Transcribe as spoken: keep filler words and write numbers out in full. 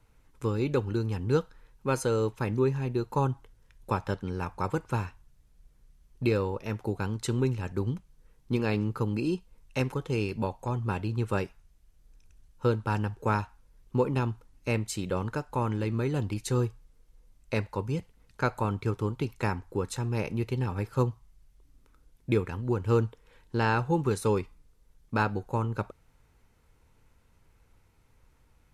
Với đồng lương nhà nước và giờ phải nuôi hai đứa con, quả thật là quá vất vả. Điều em cố gắng chứng minh là đúng, nhưng anh không nghĩ em có thể bỏ con mà đi như vậy. Hơn ba năm qua, mỗi năm em chỉ đón các con lấy mấy lần đi chơi. Em có biết các con thiếu thốn tình cảm của cha mẹ như thế nào hay không? Điều đáng buồn hơn là hôm vừa rồi, ba bố con gặp